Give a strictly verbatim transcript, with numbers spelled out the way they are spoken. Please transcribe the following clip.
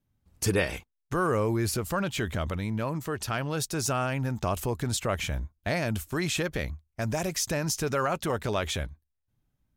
today. Burrow is a furniture company known for timeless design and thoughtful construction, and free shipping, and that extends to their outdoor collection.